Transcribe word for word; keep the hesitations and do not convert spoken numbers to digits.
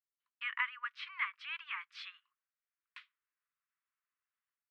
'yar arewacin Najeriya ce.